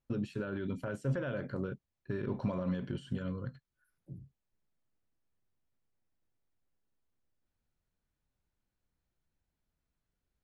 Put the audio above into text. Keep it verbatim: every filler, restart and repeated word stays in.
bir şeyler diyordun. Felsefeyle alakalı e, okumalar mı yapıyorsun genel olarak?